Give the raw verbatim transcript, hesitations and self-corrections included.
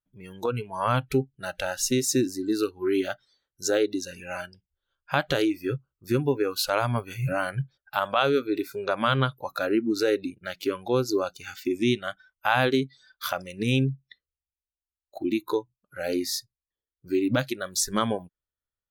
miongoni mwa watu na taasisi zilizohuria zaidi za Iran. Hata hivyo, vyombo vya usalama vya Iran ambavyo vilifungamana kwa karibu zaidi na kiongozi wa kihafidhina Ali Khamenei kuliko rais vilibaki na msimamo